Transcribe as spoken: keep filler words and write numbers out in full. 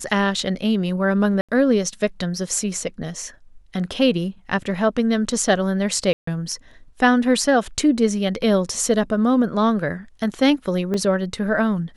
Ash and Amy were among the earliest victims of seasickness, and Katie, after helping them to settle in their staterooms, found herself too dizzy and ill to sit up a moment longer and thankfully resorted to her own.